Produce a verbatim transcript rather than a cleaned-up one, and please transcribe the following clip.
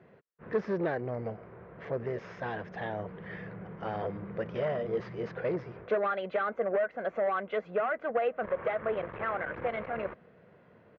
This is not normal for this side of town. Um, but yeah, it's, it's crazy. Jelani Johnson works in a salon just yards away from the deadly encounter. San Antonio